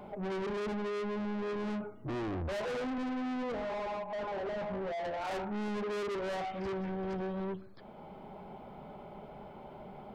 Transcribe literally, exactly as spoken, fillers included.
العزيز الرحيم.